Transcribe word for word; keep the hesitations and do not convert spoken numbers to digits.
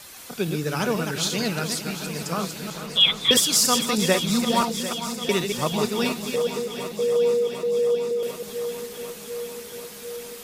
me that I don't understand. I'm speaking in tongues. This is something that you want it publicly.